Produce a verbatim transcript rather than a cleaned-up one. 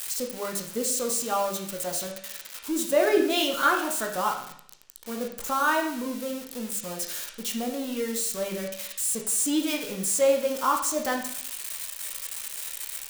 words of this sociology professor, whose very name I have forgotten, were the prime moving influence which many years later succeeded in saving Occident